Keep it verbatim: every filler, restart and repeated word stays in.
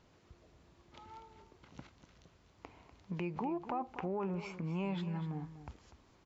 бегу по полю снежному